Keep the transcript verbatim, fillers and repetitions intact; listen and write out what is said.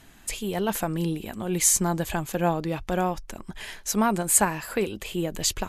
hela familjen och lyssnade framför radioapparaten som hade en särskild hedersplats